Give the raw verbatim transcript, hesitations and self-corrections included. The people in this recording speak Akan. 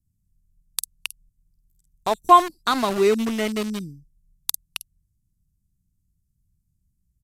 Ɔkɔm ama wemu n'anim.